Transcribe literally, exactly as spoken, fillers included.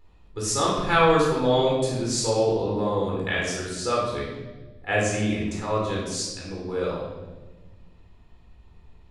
But some powers belong to the soul alone as their subject, as the intelligence and the will.